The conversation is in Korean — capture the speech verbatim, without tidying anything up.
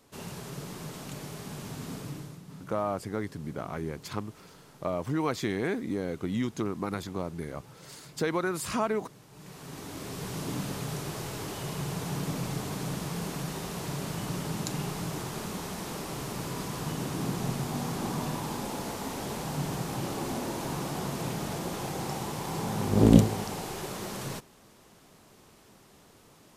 생각이 듭니다. 아, 예, 참 아, 훌륭하신 예, 그 이웃들 만나신 것 같네요. 자, 이번에는 사육